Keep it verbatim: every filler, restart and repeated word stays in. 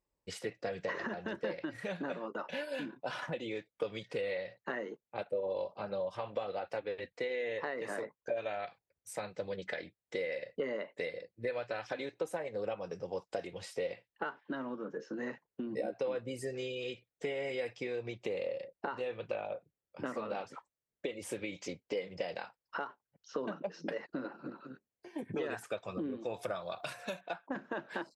してったみたいな感じでなるほど、うん、ハリウッド見て、はい、あとあのハンバーガー食べて、はいはい、でそっからサンタモニカ行って、えー、で, でまたハリウッドサインの裏まで登ったりもして、あ、なるほどですね、うん、であとはディズニー行って野球見て、でまたそんなベニスビーチ行ってみたいな。あ、そうなんですねどうですかこの旅行プランは、